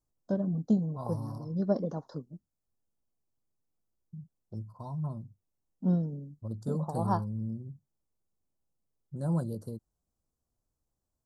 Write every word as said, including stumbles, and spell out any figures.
Tôi đang muốn tìm một quyển nào đấy như vậy để đọc thử. Thì khó hơn. Ừ, Hồi cũng trước thì khó hả? nếu mà vậy thì